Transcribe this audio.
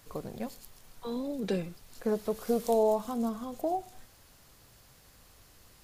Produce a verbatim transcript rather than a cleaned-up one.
있거든요. 아 네. 그래서 또 그거 하나 하고